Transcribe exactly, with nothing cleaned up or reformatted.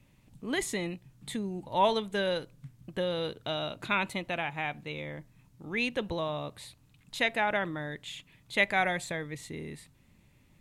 listen to all of the the uh, content that I have there, read the blogs, check out our merch, check out our services.